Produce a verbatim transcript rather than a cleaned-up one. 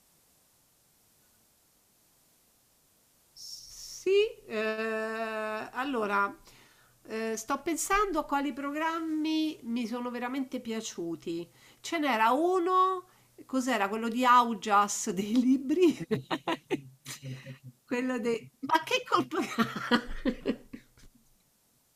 Sì, eh, allora eh, sto pensando a quali programmi mi sono veramente piaciuti. Ce n'era uno, cos'era quello di Augias dei libri? Quello dei... Ma che colpa...